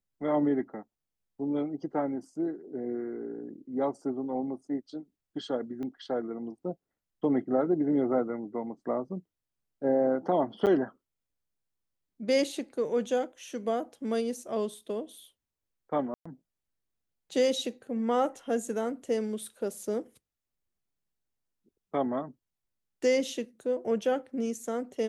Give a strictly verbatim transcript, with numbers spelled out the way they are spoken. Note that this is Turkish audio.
ve Amerika. Bunların iki tanesi e, yaz sezonu olması için kış ay, bizim kış aylarımızda, sonrakilerde bizim yaz aylarımızda olması lazım. E, tamam, söyle. B şıkkı Ocak, Şubat, Mayıs, Ağustos. Tamam. C şıkkı Mart, Haziran, Temmuz, Kasım. Tamam. D şıkkı Ocak, Nisan, Temmuz.